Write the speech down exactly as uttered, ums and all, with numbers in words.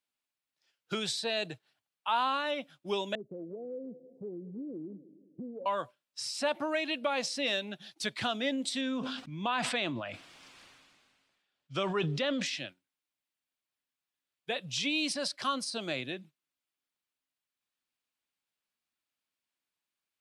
who said, I will make a way for you who are separated by sin to come into my family. The redemption that Jesus consummated